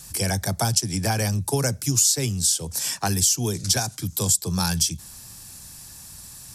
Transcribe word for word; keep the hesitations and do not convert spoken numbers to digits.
che era capace di dare ancora più senso alle sue già piuttosto magiche